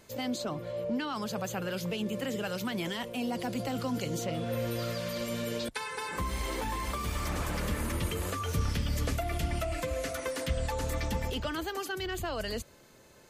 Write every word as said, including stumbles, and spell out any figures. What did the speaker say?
Ascenso. No vamos a pasar de los veintitrés grados mañana en la capital conquense. Y conocemos también hasta ahora el